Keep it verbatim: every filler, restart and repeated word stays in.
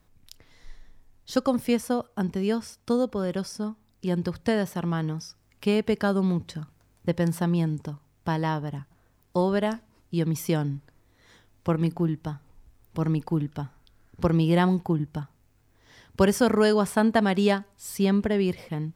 Yo confieso ante Dios Todopoderoso y ante ustedes, hermanos, que he pecado mucho, de pensamiento, palabra, obra y omisión, por mi culpa, por mi culpa, por mi gran culpa. Por eso ruego a Santa María, siempre Virgen,